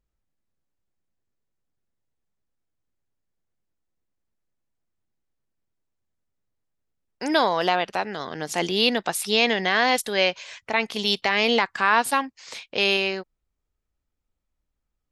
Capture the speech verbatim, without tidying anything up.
No, la verdad no, no salí, no paseé, no nada, estuve tranquilita en la casa. eh,